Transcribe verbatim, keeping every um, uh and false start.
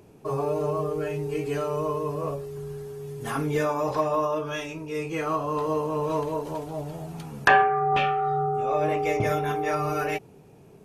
Renge-kyo, Nam-myoho Renge-kyo, Yo Renge-kyo, Nam-myoho Renge-kyo.